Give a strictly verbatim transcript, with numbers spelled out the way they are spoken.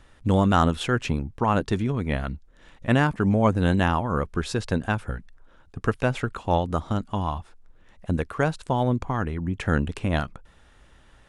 No amount of searching brought it to view again, and after more than an hour of persistent effort, the professor called the hunt off, and the crestfallen party returned to camp.